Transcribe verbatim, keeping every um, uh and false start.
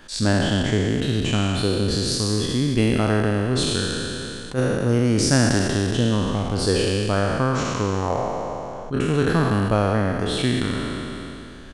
Magic chances solution gave uttered a whisper. The lady assented to the general proposition by a harsh growl, which was accompanied by a ring of the street room.